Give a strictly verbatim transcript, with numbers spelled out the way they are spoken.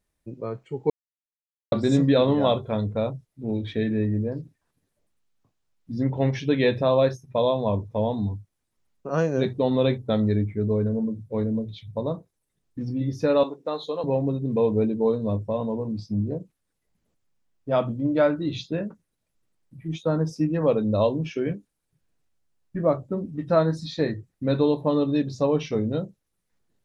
Ben çok Benim bir zıttım anım ya. var kanka bu şeyle ilgili. Bizim komşuda G T A Vice City falan vardı, tamam mı? Aynen. Sürekli onlara gitmem gerekiyordu oynamak, oynamak için falan. Biz bilgisayar aldıktan sonra babama dedim, baba böyle bir oyun var falan, alır mısın diye. Ya bir gün geldi işte, iki üç tane C D var elinde, almış oyun. Bir baktım bir tanesi şey Medal of Honor diye bir savaş oyunu.